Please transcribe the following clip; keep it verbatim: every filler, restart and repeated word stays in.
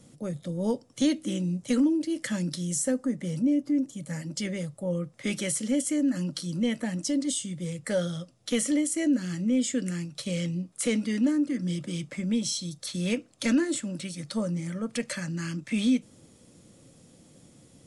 为读提定天龙的抗击社会别内端地单这位国推给是那些南极内单政治区别个给是那些南内属南看前端南端没被平面时期跟南兄弟的托内落着看南皮